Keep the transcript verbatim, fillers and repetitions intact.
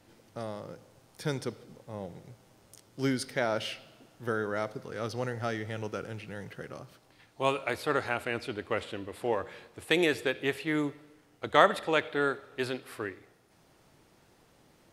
uh, tend to um, lose cache very rapidly. I was wondering how you handled that engineering trade-off. Well, I sort of half answered the question before. The thing is that if you, a garbage collector isn't free.